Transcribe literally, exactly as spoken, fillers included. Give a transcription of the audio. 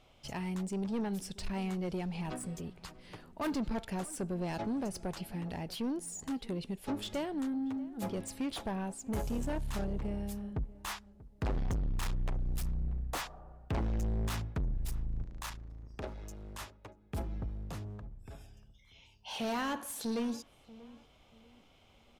ein, sie mit jemandem zu teilen, der dir am Herzen liegt. Und den Podcast zu bewerten bei Spotify und iTunes, natürlich mit fünf Sternen. Und jetzt viel Spaß mit dieser Folge. Herzlich